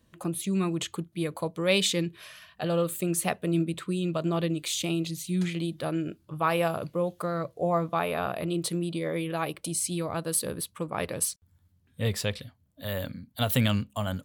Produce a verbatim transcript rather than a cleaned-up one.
consumer, which could be a corporation. A lot of things happen in between, but not an exchange. It's usually done via a broker or via an intermediary like D C or other service providers. Yeah, exactly. Um, and I think on, on an